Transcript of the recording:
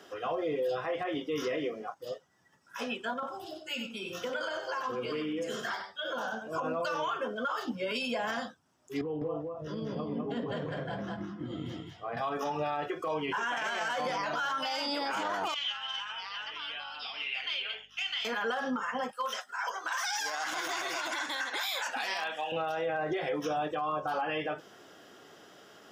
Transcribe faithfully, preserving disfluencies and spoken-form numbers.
Hồi nói hay hay gì chứ dễ gì mà gặp được. Hay thì tao nói muốn tiên truyền cho nó lớn lao vậy. Sự thật đó là không lâu có, đừng có nói vậy vậy. Đi vô vô quá. Rồi thôi con chúc cô nhiều sức khỏe nha. Dạ con nghe chúc sức nha. Cái này là lên mạng là cô đẹp lão lắm á. Để con giới thiệu cho ta lại đây tao